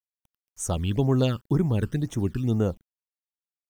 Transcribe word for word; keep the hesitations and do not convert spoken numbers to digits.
സമീപമുള്ള ഒരു മരത്തിന്റെ ചുവട്ടിൽ നിന്ന്